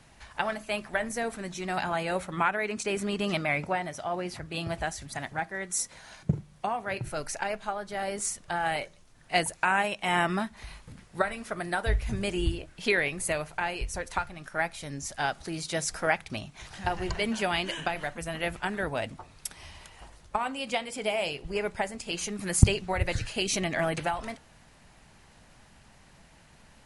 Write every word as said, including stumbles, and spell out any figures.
I want to thank Renzo from the Juneau L I O for moderating today's meeting, and Mary Gwen, as always, for being with us from Senate Records. All right, folks, I apologize uh, as I am running from another committee hearing, so if I start talking in corrections, uh, please just correct me. Uh, we've been joined by Representative Underwood. On the agenda today, we have a presentation from the State Board of Education and Early Development